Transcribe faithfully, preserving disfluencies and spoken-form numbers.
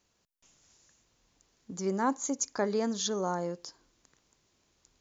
двенадцать колен жилают